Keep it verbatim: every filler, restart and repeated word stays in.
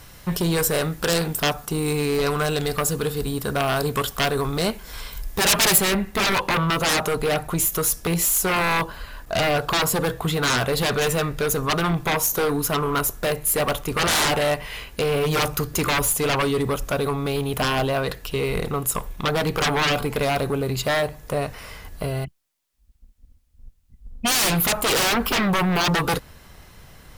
Anche io sempre, infatti è una delle mie cose preferite da riportare con me, però per esempio ho notato che acquisto spesso eh, cose per cucinare, cioè per esempio se vado in un posto e usano una spezia particolare e io a tutti i costi la voglio riportare con me in Italia perché non so, magari provo a ricreare quelle ricette. eh. Eh, infatti è anche un buon modo per